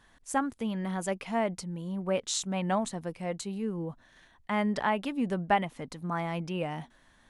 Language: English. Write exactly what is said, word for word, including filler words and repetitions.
Something has occurred to me which may not have occurred to you, and I give you the benefit of my idea.